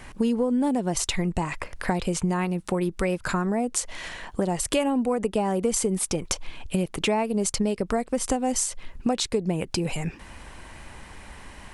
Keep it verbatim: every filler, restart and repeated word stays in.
"We will none of us turn back," cried his nine and forty brave comrades. "Let us get on board the galley this instant, and if the dragon is to make a breakfast of us, much good may it do him."